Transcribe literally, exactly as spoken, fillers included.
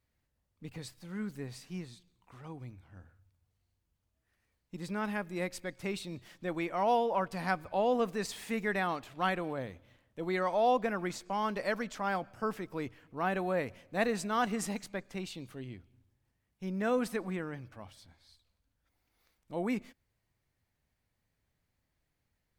Because through this, he is growing her. He does not have the expectation that we all are to have all of this figured out right away, that we are all going to respond to every trial perfectly right away. That is not his expectation for you. He knows that we are in process. Well, we